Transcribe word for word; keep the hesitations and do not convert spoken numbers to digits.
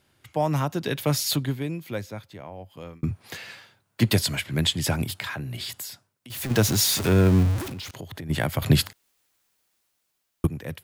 Sporn hattet, etwas zu gewinnen? Vielleicht sagt ihr auch, ähm, gibt ja zum Beispiel Menschen, die sagen, ich kann nichts. Ich finde, das ist ähm, ein Spruch, den ich einfach nicht irgendetwas